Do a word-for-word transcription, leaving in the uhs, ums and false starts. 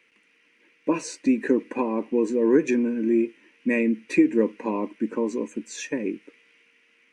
Busdeker Park was originally named Teardrop Park because of its shape.